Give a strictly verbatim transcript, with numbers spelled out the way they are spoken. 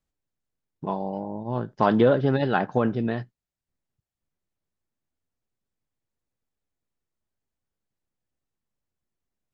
อ๋อสอนเยอะใช่ไหมหลายคนใช่ไหม